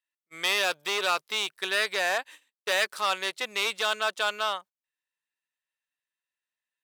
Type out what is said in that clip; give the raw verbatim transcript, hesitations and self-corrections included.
में अद्धी राती इक्कले गै तैह्‌खान्ने च नेईं जाना चाह्न्नां।